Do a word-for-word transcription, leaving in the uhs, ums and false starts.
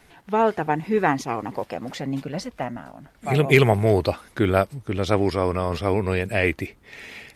valtavan hyvän saunakokemuksen, niin kyllä se tämä on. Il, ilman muuta. Kyllä, kyllä savusauna on saunojen äiti.